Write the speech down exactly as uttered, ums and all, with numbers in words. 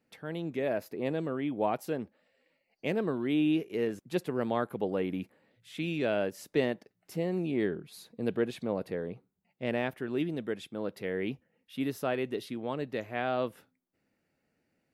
returning guest, Anna Marie Watson. Anna Marie is just a remarkable lady. She uh, spent ten years in the British military, and after leaving the British military, she decided that she wanted to have